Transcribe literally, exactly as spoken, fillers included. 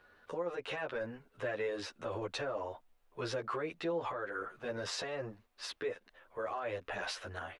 For the cabin, that is, the hotel, was a great deal harder than the sand spit where I had passed the night.